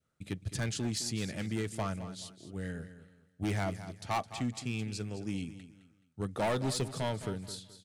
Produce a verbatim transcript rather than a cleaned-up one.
you could potentially see an N B A Finals where we have the top two teams in the league, regardless of conference,